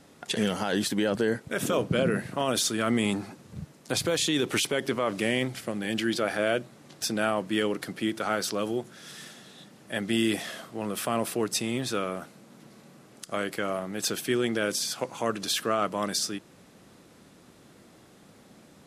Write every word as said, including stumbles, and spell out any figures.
you know, how it used to be out there? It felt better, honestly. I mean, especially the perspective I've gained from the injuries I had to now be able to compete at the highest level and be one of the Final Four teams. Uh, like, um, it's a feeling that's h- hard to describe, honestly.